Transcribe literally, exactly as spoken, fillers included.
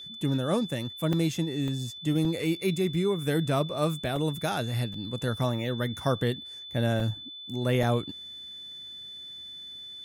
doing their own thing. Funimation is doing a, a debut of their dub of Battle of Gods. They had what they're calling a red carpet kind of layout